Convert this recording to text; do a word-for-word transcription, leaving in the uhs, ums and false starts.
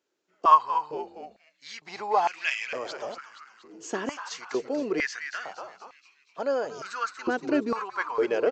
अहो यी बिरुवाहरूलाई हेर्नुहोस् त साह्रै छिटो पो उम्रिएछ नि त। अन हिजो अस्ति मात्र बिउ रोपेको होइन र?